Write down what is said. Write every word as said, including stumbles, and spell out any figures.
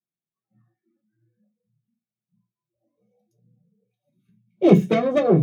Estamos ao